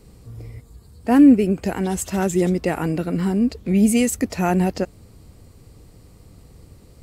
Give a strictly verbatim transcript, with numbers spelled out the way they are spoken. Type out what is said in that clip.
Dann winkte Anastasia mit der anderen Hand, wie sie es getan hatte,